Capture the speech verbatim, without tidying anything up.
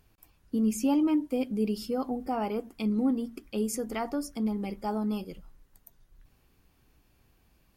Inicialmente dirigió un cabaret en Múnich e hizo tratos en el mercado negro.